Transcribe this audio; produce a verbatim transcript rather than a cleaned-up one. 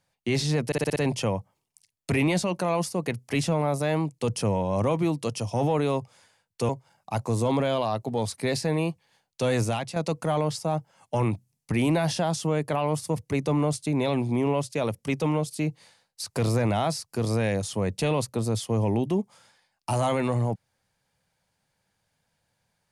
Ježiš je ten, čo priniesol kráľovstvo, keď prišiel na zem, to, čo robil, to, čo hovoril, to, ako zomrel a ako bol vzkriesený, to je začiatok kráľovstva. On prináša svoje kráľovstvo v prítomnosti, nielen v minulosti, ale v prítomnosti, skrze nás, skrze svoje telo, skrze svojho ľudu a zároveň ho